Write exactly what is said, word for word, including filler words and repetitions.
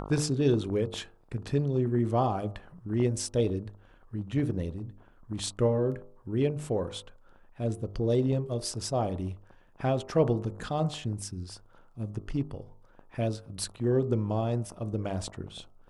This it is which, continually revived, reinstated, rejuvenated, restored, reinforced, as the palladium of society, has troubled the consciences of the people, has obscured the minds of the masters,